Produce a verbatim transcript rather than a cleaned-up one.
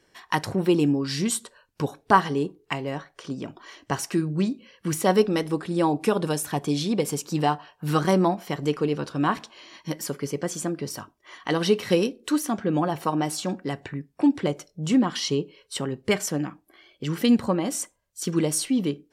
à trouver les mots justes pour parler à leurs clients. Parce que oui, vous savez que mettre vos clients au cœur de votre stratégie, ben c'est ce qui va vraiment faire décoller votre marque, sauf que c'est pas si simple que ça. Alors j'ai créé tout simplement la formation la plus complète du marché sur le persona. Et je vous fais une promesse, si vous la suivez